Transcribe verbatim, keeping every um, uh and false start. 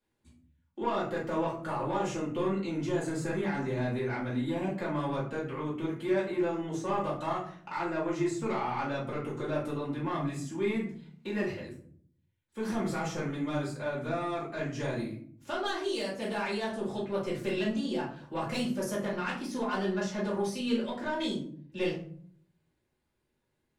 وتتوقع واشنطن إنجازا سريعا لهذه العملية، كما وتدعو تركيا إلى المصادقة على وجه السرعة على بروتوكولات الانضمام للسويد إلى الحلف في الخامس عشر من مارس آذار الجاري. فما هي تداعيات الخطوة الفنلندية وكيف ستنعكس على المشهد الروسي الأوكراني لل